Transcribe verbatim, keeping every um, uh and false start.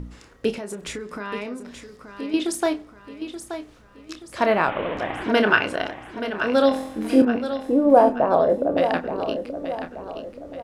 because of true crime, of true crime maybe just like, maybe just like, cut it out a little bit, minimize it, minimize a little, few, little few less hours of it every week.